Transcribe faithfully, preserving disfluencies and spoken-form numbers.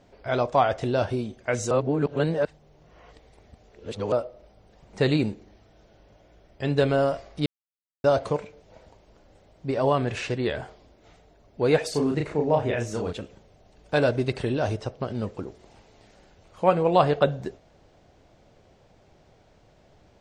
على طاعة الله عز وجل وتلين عندما يذاكر بأوامر الشريعة ويحصل ذكر الله عز وجل. ألا بذكر الله تطمئن القلوب. إخواني والله قد